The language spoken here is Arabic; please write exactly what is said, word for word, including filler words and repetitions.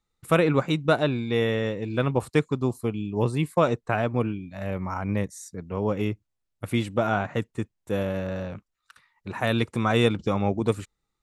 الفرق الوحيد بقى اللي, اللي انا بفتقده في الوظيفة التعامل آه، مع الناس، اللي هو ايه، مفيش بقى حتة آه، الحياة الاجتماعية اللي بتبقى موجودة في